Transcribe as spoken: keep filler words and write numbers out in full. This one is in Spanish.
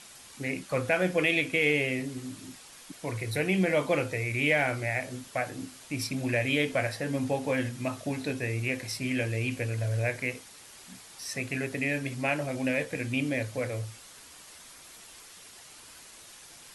Me, contame, ponele que, porque yo ni me lo acuerdo, te diría, me, ha- pa- disimularía y para hacerme un poco el más culto te diría que sí, lo leí, pero la verdad que sé que lo he tenido en mis manos alguna vez, pero ni me acuerdo.